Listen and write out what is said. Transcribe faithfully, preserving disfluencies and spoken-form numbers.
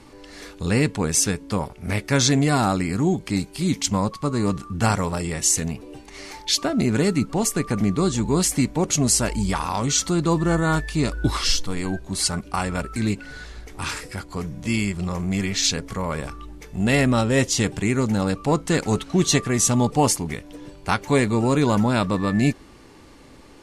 Lepo je sve to, ne kažem ja, ali ruke i kičma otpadaju od darova jeseni. Šta mi vredi posle kad mi dođu gosti i počnu sa jao, što je dobra rakija, uh, što je ukusan ajvar, ili ah, kako divno miriše proja. Nema veće prirodne lepote od kuće kraj samoposluge. Tako je govorila moja baba Mika.